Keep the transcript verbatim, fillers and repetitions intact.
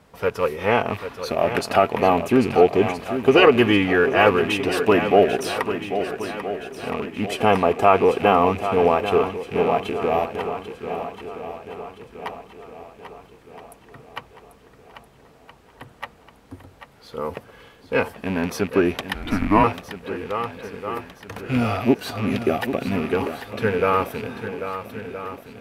If that's all you have. So I'll just toggle down through the voltage, because that'll give you your average displayed volts. You know, each time I toggle it down, you'll watch it, you'll watch it drop. So, yeah, and then simply turn it off. Turn it off. Turn it off. Oops, let me get the off button. There we go. Turn it off and then turn it off. Turn it off.